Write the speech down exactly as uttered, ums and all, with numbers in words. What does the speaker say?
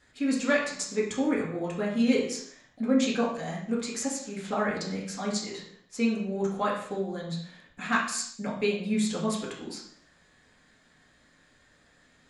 She was directed to the Victoria ward where he is, and when she got there, looked excessively flurried and excited, seeing the ward quite full and perhaps not being used to hospitals.